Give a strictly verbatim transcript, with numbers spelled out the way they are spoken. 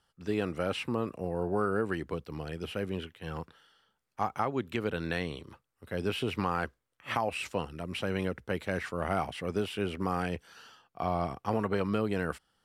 the investment or wherever you put the money, the savings account, I, I would give it a name. Okay, this is my house fund. I'm saving up to pay cash for a house. Or this is my, uh, I want to be a millionaire.